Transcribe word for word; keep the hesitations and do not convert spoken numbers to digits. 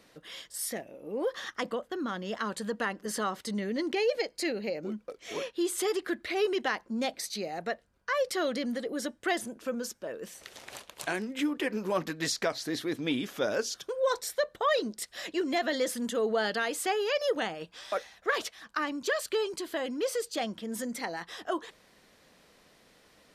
So I got the money out of the bank this afternoon and gave it to him. What, what? He said he could pay me back next year, but I told him that it was a present from us both. And you didn't want to discuss this with me first? What's the point? You never listen to a word I say anyway. What? Right, I'm just going to phone Missus Jenkins and tell her. Oh,